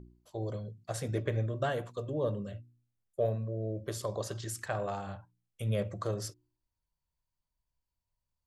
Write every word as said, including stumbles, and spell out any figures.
Foram, assim, dependendo da época do ano, né? Como o pessoal gosta de escalar em épocas